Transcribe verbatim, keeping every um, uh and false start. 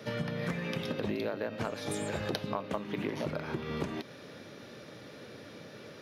Jadi kalian harus nonton videonya lah.